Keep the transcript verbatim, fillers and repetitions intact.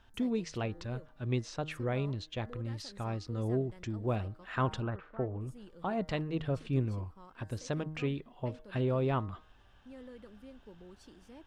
Two weeks later, amid such rain as Japanese skies know all too well how to let fall, I attended her funeral at the cemetery of Aoyama.